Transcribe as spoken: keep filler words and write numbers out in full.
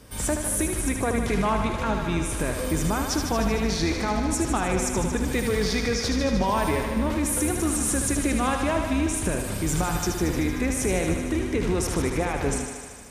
setecentos e quarenta e nove à vista. Smartphone L G K onze mais com trinta e dois gigas de memória, novecentos e sessenta e nove à vista. Smart T V T C L trinta e duas polegadas,